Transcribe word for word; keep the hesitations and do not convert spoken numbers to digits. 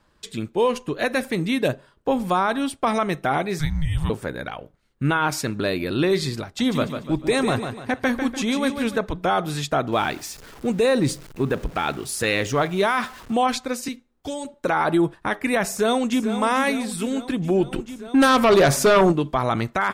Este imposto é defendida por vários parlamentares em nível federal. Na Assembleia Legislativa, o tema repercutiu entre os deputados estaduais. Um deles, o deputado Sérgio Aguiar, mostra-se contrário à criação de mais um tributo. Na avaliação do parlamentar,